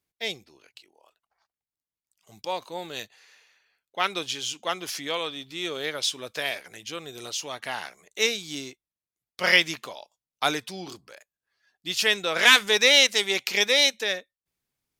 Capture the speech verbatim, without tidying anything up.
e indurre chi vuole. Un po' come quando, Gesù, quando il figliolo di Dio era sulla terra, nei giorni della sua carne, egli predicò alle turbe, dicendo ravvedetevi e credete